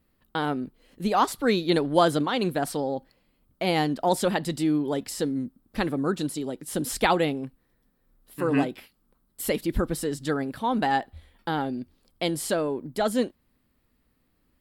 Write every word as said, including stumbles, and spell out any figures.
Um, the Osprey, you know, was a mining vessel and also had to do like some kind of emergency, like some scouting for mm-hmm. like safety purposes during combat. Um, and so doesn't